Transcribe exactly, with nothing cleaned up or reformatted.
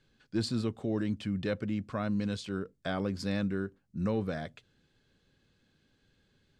This is according to Deputy Prime Minister Alexander Novak.